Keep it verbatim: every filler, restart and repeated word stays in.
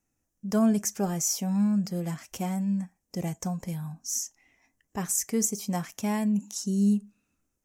dans l'exploration de l'arcane de la tempérance, parce que c'est une arcane qui